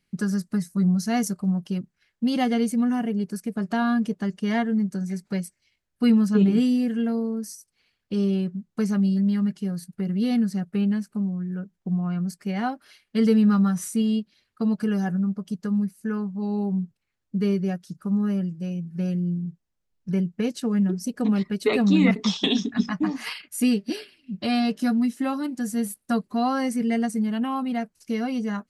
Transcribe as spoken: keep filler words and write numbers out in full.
Entonces, pues fuimos a eso, como que, mira, ya le hicimos los arreglitos que faltaban, qué tal quedaron. Entonces, pues fuimos a Sí. medirlos. eh, pues a mí el mío me quedó súper bien, o sea, apenas como, lo, como habíamos quedado. El de mi mamá sí, como que lo dejaron un poquito muy flojo de, de aquí, como del, de, del, del pecho, bueno, sí, como el pecho De quedó aquí, de muy, aquí. sí, eh, quedó muy flojo, entonces tocó decirle a la señora, no, mira, quedó y ella